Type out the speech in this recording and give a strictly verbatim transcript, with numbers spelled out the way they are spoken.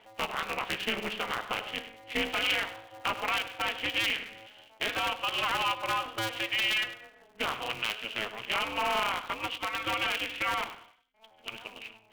طبعا راح يصير مجتمع فاسد. شيء طلع افراد فاسدين، اذا طلعوا افراد فاسدين قاموا الناس يصيروا يلا خلصنا من ذولا الشام.